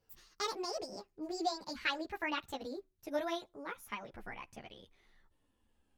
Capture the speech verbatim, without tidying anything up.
And it may be leaving a highly preferred activity to go to a less highly preferred activity.